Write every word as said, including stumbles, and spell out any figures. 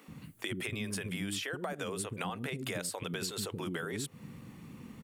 The opinions and views shared by those of non-paid guests on the business of blueberries